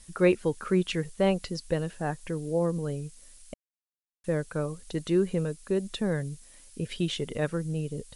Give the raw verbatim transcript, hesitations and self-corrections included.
The grateful creature thanked his benefactor warmly, and asked Ferko to do him a good turn if he should ever need it.